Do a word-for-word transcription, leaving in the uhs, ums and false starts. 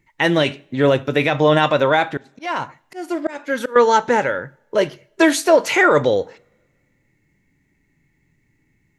And like, you're like, but they got blown out by the Raptors. Yeah, because the Raptors are a lot better. Like, they're still terrible.